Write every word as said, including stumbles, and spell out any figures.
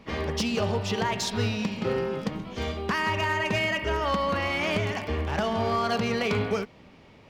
Gee, I hope she likes me. I gotta get it going. I don't wanna be late.